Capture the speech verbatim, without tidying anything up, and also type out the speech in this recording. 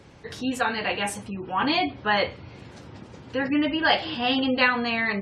keys on it, I guess, if you wanted, but they're going to be like hanging down there and